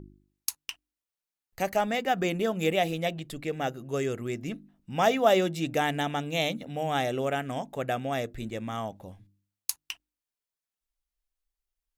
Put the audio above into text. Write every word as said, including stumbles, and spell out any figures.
Kakamega bende ong'ere ahinya gi tuke mag goyo rwedhi ma ywayo ji gana mang'eny moa e alworano koda moa e pinje maoko.